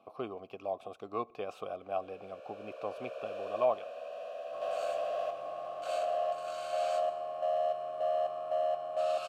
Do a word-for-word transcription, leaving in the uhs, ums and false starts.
sju om vilket lag som ska gå upp till S H L med anledning av covid nitton-smitta i båda lagen.